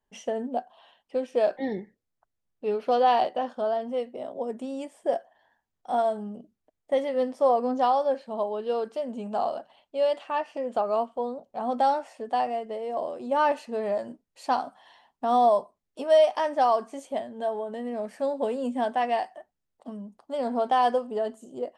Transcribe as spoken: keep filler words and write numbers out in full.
深的。就是嗯。比如说在在荷兰这边，我第一次，嗯，在这边坐公交的时候，我就震惊到了。因为它是早高峰，然后当时大概得有一二十个人上。然后因为按照之前的我的那种生活印象，大概嗯，那种时候大家都比较急，